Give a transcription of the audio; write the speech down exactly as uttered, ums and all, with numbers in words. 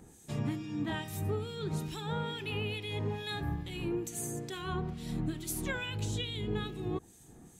And that foolish pony did nothing to stop the destruction of